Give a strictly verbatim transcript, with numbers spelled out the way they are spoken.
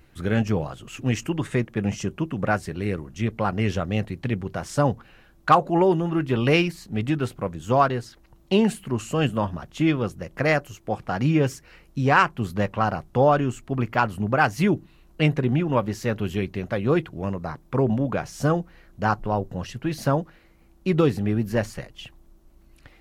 os grandiosos. Um estudo feito pelo Instituto Brasileiro de Planejamento e Tributação calculou o número de leis, medidas provisórias, instruções normativas, decretos, portarias e atos declaratórios publicados no Brasil entre mil novecentos e oitenta e oito, o ano da promulgação da atual Constituição, e dois mil e dezessete.